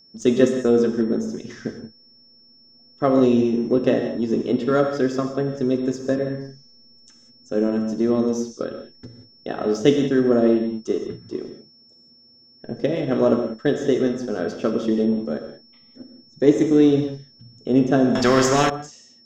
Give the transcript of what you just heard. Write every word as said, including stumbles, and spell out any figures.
suggest those improvements to me. Probably look at using interrupts or something to make this better, so I don't have to do all this, but yeah, I'll just take you through what I did do. Okay, I have a lot of print statements when I was troubleshooting, but basically, anytime the door is locked,